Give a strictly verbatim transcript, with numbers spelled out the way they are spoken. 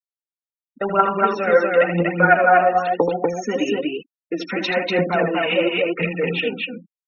The well-preserved and revitalized Old City is protected by the Hague Convention.